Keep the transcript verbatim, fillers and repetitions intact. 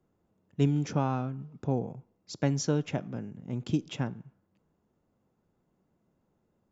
Lim Chuan Poh Spencer Chapman and Kit Chan